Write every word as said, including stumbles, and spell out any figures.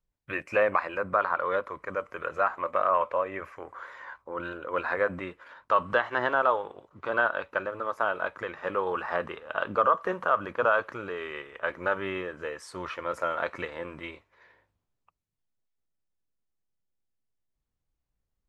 بتلاقي محلات بقى الحلويات وكده بتبقى زحمة بقى وطايف و... وال... والحاجات دي. طب ده احنا هنا لو كنا اتكلمنا مثلا عن الأكل الحلو والهادي، جربت انت قبل كده أكل أجنبي زي السوشي مثلا، أكل هندي؟